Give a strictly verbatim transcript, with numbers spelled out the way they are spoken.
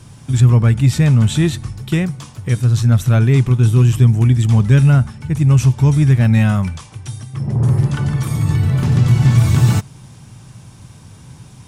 της Ευρωπαϊκής Ένωσης και έφτασαν στην Αυστραλία οι πρώτες δόσεις του εμβολίου της Moderna για την νόσο κόβιντ δεκαεννέα.